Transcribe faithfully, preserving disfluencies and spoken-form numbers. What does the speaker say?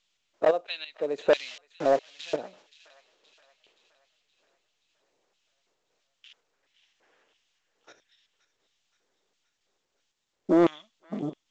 Vale a pena ir pela experiência. Vale a pena gerar. Uhum.